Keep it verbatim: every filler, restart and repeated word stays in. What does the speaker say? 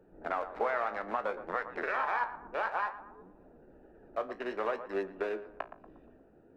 And I'll swear on your mother's virtue. I'm beginning to like you these days.